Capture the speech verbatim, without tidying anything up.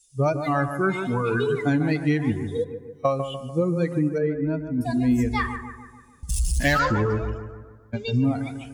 But our first word I may give you, because though they convey nothing to me afterward, much.